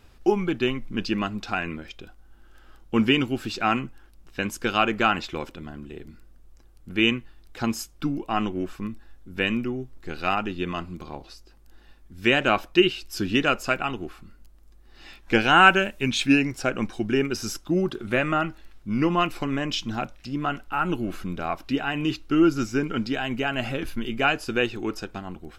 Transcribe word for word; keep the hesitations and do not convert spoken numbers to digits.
unbedingt mit jemandem teilen möchte. Und wen rufe ich an, wenn es gerade gar nicht läuft in meinem Leben? Wen kannst du anrufen, wenn du gerade jemanden brauchst? Wer darf dich zu jeder Zeit anrufen? Gerade in schwierigen Zeiten und Problemen ist es gut, wenn man Nummern von Menschen hat, die man anrufen darf, die einen nicht böse sind und die einen gerne helfen, egal zu welcher Uhrzeit man anruft.